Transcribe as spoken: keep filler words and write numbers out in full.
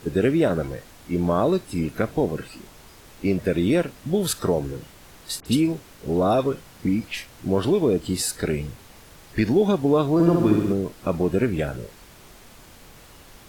дерев'яними і мало кілька поверхів. Інтер'єр був скромним. Стіл, лави, піч, можливо, якісь скрині. Підлога була глинобитною або дерев'яною.